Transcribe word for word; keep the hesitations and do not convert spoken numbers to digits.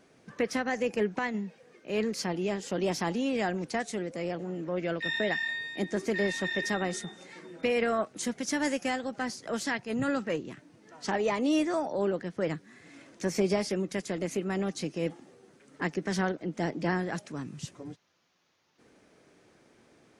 Sospechaba de que el pan, él salía, solía salir al muchacho, le traía algún bollo o lo que fuera. Entonces le sospechaba eso. Pero sospechaba de que algo pasaba, o sea, que no los veía. Se habían ido o lo que fuera. Entonces ya ese muchacho al decirme anoche que aquí pasaba, ya actuamos.